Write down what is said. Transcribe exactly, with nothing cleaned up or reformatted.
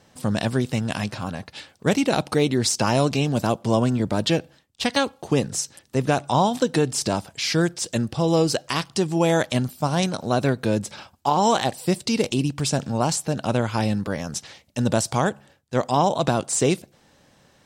From everything iconic. Ready to upgrade your style game without blowing your budget? Check out Quince. They've got all the good stuff, shirts and polos, activewear, and fine leather goods, all at fifty to eighty percent less than other high-end brands. And the best part? They're all about safe,